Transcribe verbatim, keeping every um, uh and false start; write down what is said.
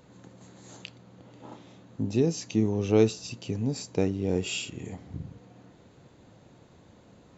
детские ужастики настоящие